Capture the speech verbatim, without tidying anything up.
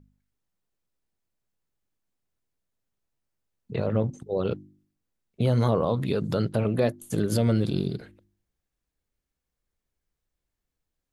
يا رب ولا. يا نهار ابيض، ده انت رجعت لزمن ال...